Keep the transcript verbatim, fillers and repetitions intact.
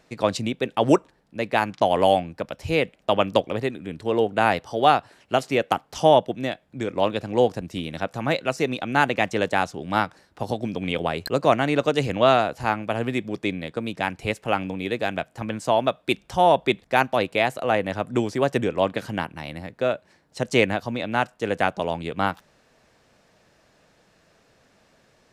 อุปกรณ์ชิ้นนี้เป็นอาวุธในการต่อรองกับประเทศตะวันตกและประเทศอื่นๆทั่วโลกได้เพราะว่ารัสเซียตัดท่อปุ๊บเนี่ยเดือดร้อนกันทั้งโลกทันทีนะครับทำให้รัสเซียมีอำนาจในการเจรจาสูงมากเพราะเขาคุมตรงนี้เอาไว้แล้วก่อนหน้านี้เราก็จะเห็นว่าทางประธานาธิบดีปูตินเนี่ยก็มีการเทสพลังตรงนี้ด้วยการแบบทำเป็นซ้อมแบบปิดท่อปิดการปล่อยแก๊สอะไรนะครับดูซิว่าจะเดือดร้อนกันขนาดไหนนะฮะก็ชัดเจนนะเขามีอำนาจเจรจาต่อรองเยอะมาก